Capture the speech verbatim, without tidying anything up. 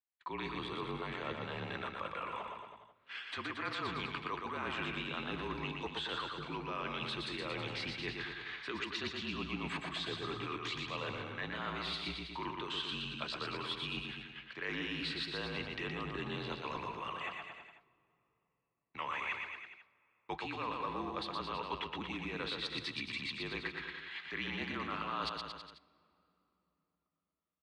Kvůli ho zrovna žádné nenapadalo. Co by pracovník pro urážlivý a nevhodný obsah v globální sociální sítě se už třetí hodinu v kuse brodil přívalem nenávisti, krutostí a zvrhlostí, které její systémy dennodenně zaplavovaly. Nohy. Pokýval hlavou a smazal odpudivě rasistický příspěvek, který někdo nahlásal.